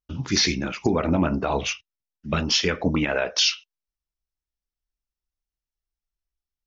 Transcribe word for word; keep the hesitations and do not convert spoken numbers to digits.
oficines governamentals van ser acomiadats.